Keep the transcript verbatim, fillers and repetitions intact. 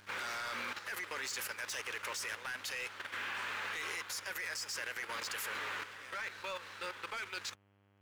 Um, everybody's different. They'll take it across the Atlantic. It's every, as I said, everyone's different. Right. Well, the, the boat looks